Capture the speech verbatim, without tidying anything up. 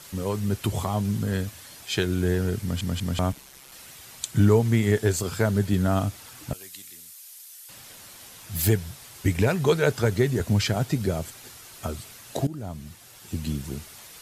מאוד מתוחם של משמע משמע לא מאזרחי המדינה הרגילים. ובגלל גודל הטרגדיה, כמו שאת הגבת, אז כולם הגיבו.